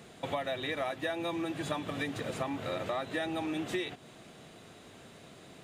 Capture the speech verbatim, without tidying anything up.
కాపాడాలి. రాజ్యాంగం నుంచి సంప్రదించి రాజ్యాంగం నుంచి